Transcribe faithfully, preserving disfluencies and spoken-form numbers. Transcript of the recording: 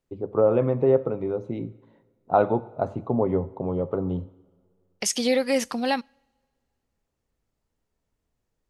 Dije, probablemente haya aprendido así, algo así como yo, como yo aprendí. Es que yo creo que es como la